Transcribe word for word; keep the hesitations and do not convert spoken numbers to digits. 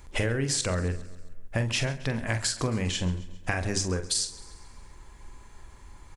Harry started and checked an exclamation at his lips.